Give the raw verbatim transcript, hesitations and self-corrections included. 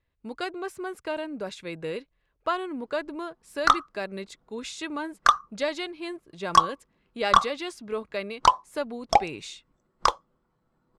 مُقدمس منٛز كرن دۄشوے دٔرۍ پنُن مُقدمہٕ ثٲبت کرنٕچ کوٗششہِ منٛز ججن ہٕنٛز جمٲژ یا ججس برٛونٛہہ کنہِ ثبوٗت پیش۔